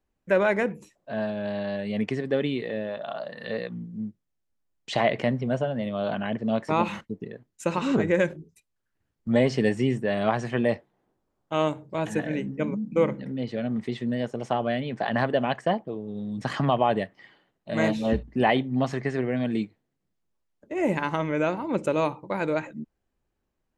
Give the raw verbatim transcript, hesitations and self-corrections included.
ده بقى جد. آه يعني كسب الدوري آه آه مش عارف كانتي مثلا، يعني انا عارف ان هو كسبه صح. بنسبة- صح أوه. جامد. ماشي لذيذ ده، واحد صفر لله. اه، واحد صفر آه ليك، يلا دورك. ماشي، وانا مفيش في دماغي اسئله صعبه يعني، فانا هبدا معاك سهل ونسخن مع بعض يعني. ماشي. آه لعيب مصري كسب البريمير ليج. ايه يا عم، ده محمد صلاح، واحد واحد.